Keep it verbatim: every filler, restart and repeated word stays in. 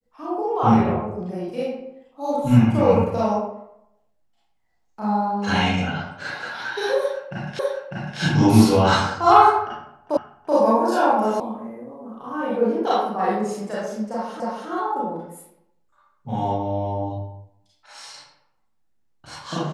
음, 한국말이야. 근데 이게 아 음, 진짜 음. 어렵다. 아, 다행이다. 너무 좋아. 아, 너 너무 잘한다. 아, 이거 아, 이거 힌트 없어. 나 이거 진짜 진짜 진짜 하나도 모르겠어. 어, 하,